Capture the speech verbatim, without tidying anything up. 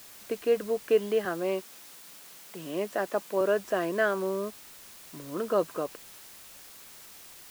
Ticket book केल्ली हांवें, तेंच आतां परत जायना मूं म्हूण घपघप.